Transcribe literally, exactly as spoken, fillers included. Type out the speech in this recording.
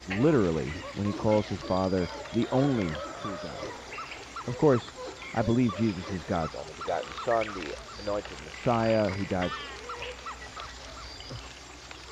literally when he calls his Father the only true God. Of course, I believe Jesus is God's only begotten Son, the anointed Messiah who died